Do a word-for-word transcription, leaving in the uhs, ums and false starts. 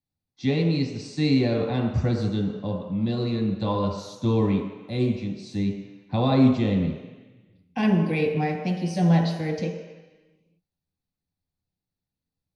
Jamie is the C E O and president of Million Dollar Story Agency. How are you, Jamie? I'm great, Mark. Thank you so much for taking